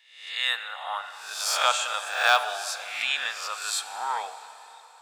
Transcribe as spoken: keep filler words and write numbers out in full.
in on the discussion of the devils and demons of this world.